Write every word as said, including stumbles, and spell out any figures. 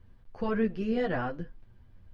korrugerad